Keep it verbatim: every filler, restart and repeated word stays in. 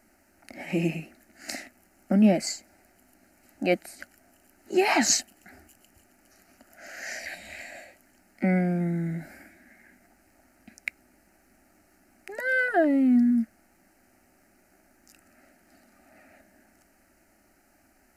Und jetzt. Jetzt. Yes! Mm. Nein.